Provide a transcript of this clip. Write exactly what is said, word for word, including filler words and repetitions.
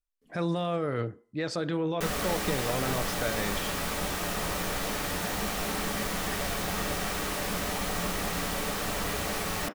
Hello. Yes, I do a lot of talking on and off stage.